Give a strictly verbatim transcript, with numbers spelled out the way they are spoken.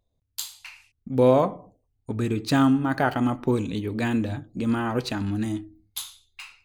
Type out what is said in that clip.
Boo obedo cam ma kaka mapol i Uganda gimaro camone.